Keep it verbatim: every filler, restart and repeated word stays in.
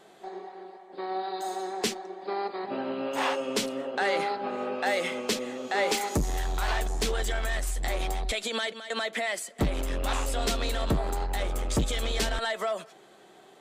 Can't keep my in my pants, ayy. My sister don't love me no more, ayy. She kicked me out on life, bro.